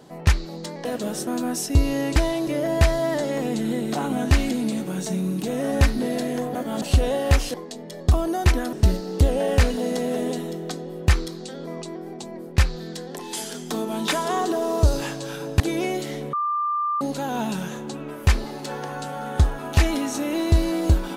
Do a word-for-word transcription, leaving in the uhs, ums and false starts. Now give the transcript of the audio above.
Ebasana siyegenge bangalinge bazingene babamsheshe onondabedele obanjalo ngibuka kizi